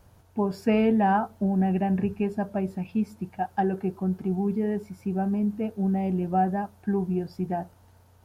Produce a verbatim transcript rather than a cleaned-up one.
Posee la una gran riqueza paisajística, a lo que contribuye decisivamente una elevada pluviosidad.